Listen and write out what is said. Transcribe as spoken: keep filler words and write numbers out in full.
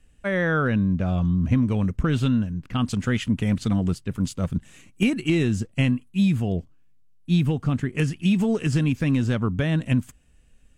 and um, him going to prison and concentration camps and all this different stuff. And it is an evil, evil country, as evil as anything has ever been. And